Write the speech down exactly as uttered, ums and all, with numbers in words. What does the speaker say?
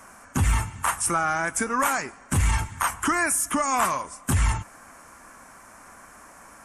Slide to the right. Crisscross.